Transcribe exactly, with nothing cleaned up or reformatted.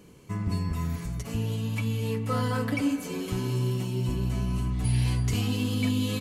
Ты погляди, ты